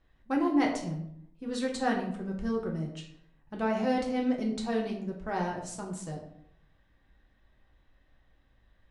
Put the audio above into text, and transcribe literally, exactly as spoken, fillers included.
When I met him, he was returning from a pilgrimage, and I heard him intoning the prayer of sunset.